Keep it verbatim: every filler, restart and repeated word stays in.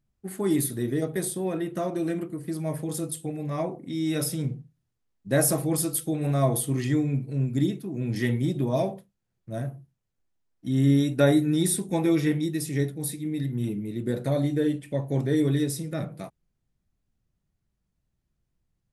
Foi isso, daí veio a pessoa ali e tal, daí eu lembro que eu fiz uma força descomunal e assim, dessa força descomunal surgiu um, um grito, um gemido alto, né? E daí nisso, quando eu gemi desse jeito, consegui me, me, me libertar ali, daí tipo, acordei, olhei assim, tá, tá.